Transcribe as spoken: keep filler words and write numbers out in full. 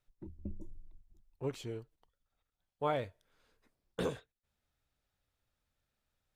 Ok. Ouais.